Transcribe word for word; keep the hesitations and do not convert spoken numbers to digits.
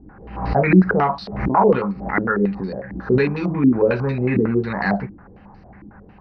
I mean, these cops followed him, I heard, into there. So they knew who he was, and they knew that he was an African